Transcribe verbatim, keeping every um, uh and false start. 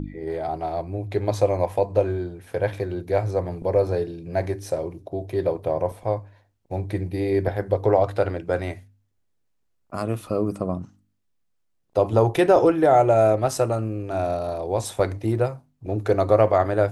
إيه، انا ممكن مثلا افضل الفراخ الجاهزه من بره زي الناجتس او الكوكي لو تعرفها. ممكن دي بحب اكلها اكتر من البانيه. عارفها أوي طبعا. طب لو كده قولي على مثلا آه، وصفه جديده ممكن اجرب اعملها